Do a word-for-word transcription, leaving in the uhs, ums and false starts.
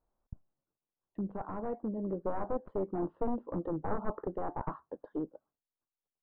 Im verarbeitenden Gewerbe zählt man fünf und im Bauhauptgewerbe acht Betriebe.